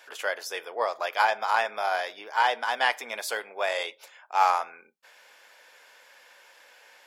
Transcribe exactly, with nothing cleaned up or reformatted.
to try to save the world. Like I'm, I'm, uh, you, I'm, I'm acting in a certain way. Um,